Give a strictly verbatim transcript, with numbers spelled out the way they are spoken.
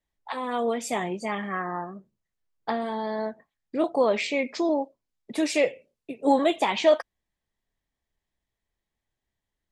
啊，我想一下哈，呃，如果是住，就是我们假设